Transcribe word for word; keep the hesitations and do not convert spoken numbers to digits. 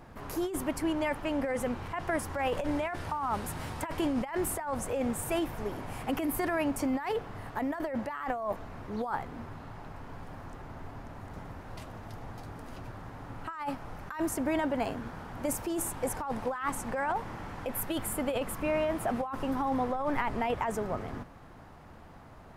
keys between their fingers and pepper spray in their palms, tucking themselves in safely and considering tonight another battle won. Hi, I'm Sabrina Benet. This piece is called Glass Girl. It speaks to the experience of walking home alone at night as a woman.